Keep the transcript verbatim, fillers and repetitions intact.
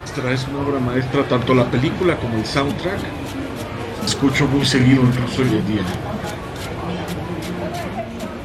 Es una obra maestra, tanto la película como el soundtrack. Escucho muy seguido, incluso hoy en día.